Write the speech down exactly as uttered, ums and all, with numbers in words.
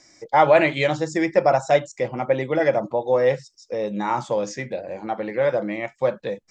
Ah, bueno, y yo no sé si viste Parasites, que es una película que tampoco es eh, nada suavecita, es una película que también es fuerte.